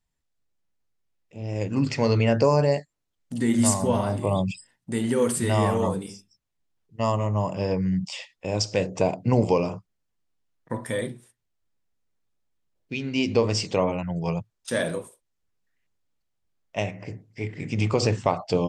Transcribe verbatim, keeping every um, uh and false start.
Eh, l'ultimo dominatore? Degli No, no, non squali, conosco. degli orsi e dei No, no, leoni. no, no, no. ehm, eh, aspetta, nuvola. Ok, Quindi dove si trova la nuvola? cielo. Eh, che- che- che- di cosa è fatto